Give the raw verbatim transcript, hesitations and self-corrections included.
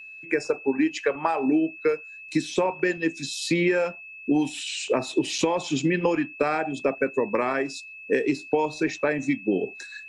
essa política maluca que só beneficia os, as, os sócios minoritários da Petrobras, é, possa estar em vigor.